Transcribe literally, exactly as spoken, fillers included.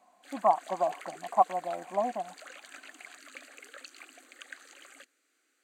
He bought the rest in a couple of days later.